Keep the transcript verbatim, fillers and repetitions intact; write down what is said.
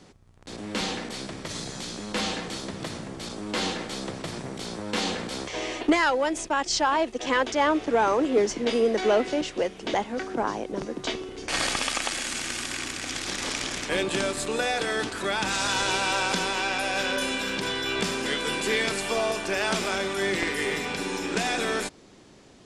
Now, one spot shy of the countdown throne, here's Hootie and the Blowfish with Let Her Cry at number two. And just let her cry. If the tears fall down like rain, let her